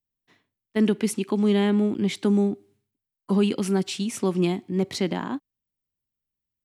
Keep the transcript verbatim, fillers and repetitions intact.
ten dopis nikomu jinému, než tomu, koho ji označí slovně, nepředá,